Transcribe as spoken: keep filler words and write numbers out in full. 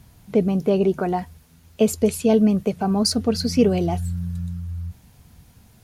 de mente agrícola, especialmente famoso por sus ciruelas.